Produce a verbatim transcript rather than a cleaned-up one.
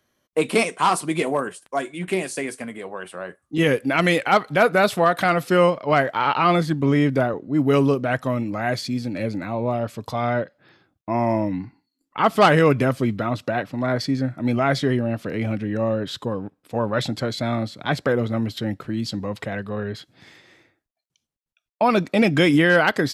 it can't possibly get worse. Like, you can't say it's going to get worse, right? Yeah, I mean, I, that that's where I kind of feel like I honestly believe that we will look back on last season as an outlier for Clyde. Um, I feel like he'll definitely bounce back from last season. I mean, last year he ran for eight hundred yards, scored four rushing touchdowns. I expect those numbers to increase in both categories. On a, in a good year, I could